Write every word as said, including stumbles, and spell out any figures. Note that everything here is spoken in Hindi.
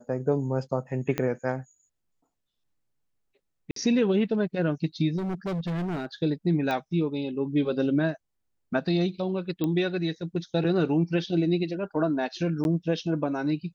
है, एकदम मस्त ऑथेंटिक रहता है। इसीलिए वही तो मैं कह रहा हूँ कि चीजें मतलब जो है ना आजकल इतनी मिलावटी हो गई है, लोग भी बदल। मैं मैं तो यही कहूंगा कि तुम भी अगर ये सब कुछ कर रहे हो ना, रूम फ्रेशनर लेने की जगह थोड़ा नेचुरल रूम फ्रेशनर बनाने की